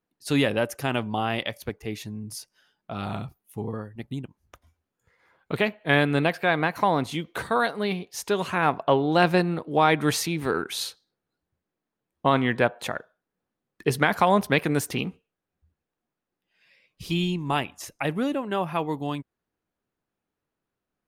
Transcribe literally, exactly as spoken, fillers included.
so yeah, that's kind of my expectations uh, for Nick Needham. Okay, and the next guy, Matt Collins, you currently still have eleven wide receivers on your depth chart. Is Matt Collins making this team? He might. I really don't know how we're going